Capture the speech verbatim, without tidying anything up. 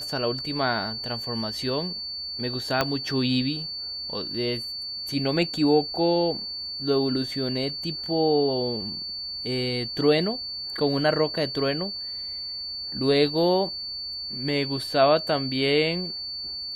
hasta la última transformación. Me gustaba mucho Eevee. O de, si no me equivoco, lo evolucioné tipo eh, trueno, con una roca de trueno. Luego me gustaba también